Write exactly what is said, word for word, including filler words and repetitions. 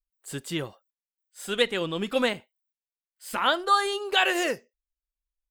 土よ、すべてを飲み込め。サンドインガルフ。